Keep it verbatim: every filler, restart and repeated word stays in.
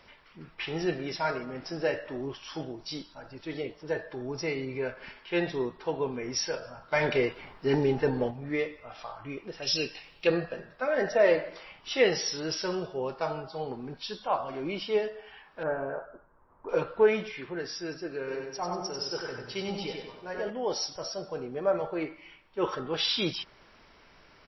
平日弥撒里面正在读出谷记啊，就最近正在读这一个天主透过梅瑟啊颁给人民的盟约啊法律，那才是根本。当然在现实生活当中，我们知道有一些呃呃规矩或者是这个章则是很精简，那要落实到生活里面，慢慢会有很多细节。